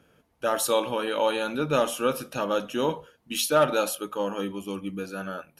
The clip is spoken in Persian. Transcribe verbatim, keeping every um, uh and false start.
در سالهای آینده در صورت توجه بیشتر دست به کارهای بزرگی بزنند.